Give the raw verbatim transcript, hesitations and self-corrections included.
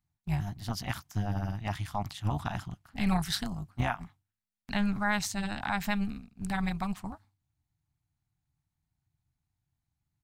Ja. Uh, dus dat is echt uh, ja, gigantisch hoog eigenlijk. Een enorm verschil ook. Ja. En waar is de A F M daarmee bang voor?